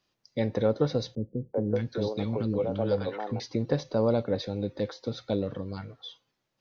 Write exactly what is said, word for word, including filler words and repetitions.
Entre otros aspectos periódicos de una cultura distinta estaba la creación de textos galorromanos.